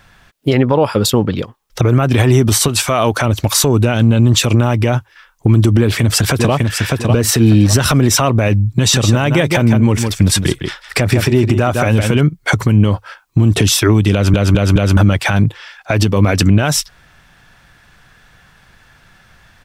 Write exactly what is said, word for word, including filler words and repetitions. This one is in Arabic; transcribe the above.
يعني بروحها بس مو باليوم. طبعا ما أدري هل هي بالصدفة أو كانت مقصودة أن ننشر ناقة ومن دوبليل في نفس الفترة في نفس الفترة بس الزخم اللي صار بعد نشر, نشر ناقة كان, كان ملفت بالنسبة لي. كان في فريق يدافع عن الفيلم بحكم أنه منتج سعودي لازم لازم لازم لازم مهما كان عجب أو ما عجب الناس.